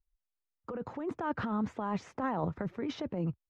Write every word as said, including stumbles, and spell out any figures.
Go to coins dot com slash style for free shipping